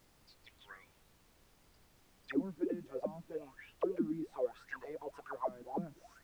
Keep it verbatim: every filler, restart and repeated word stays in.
to grow. The orphanage was often under-resourced and able to provide less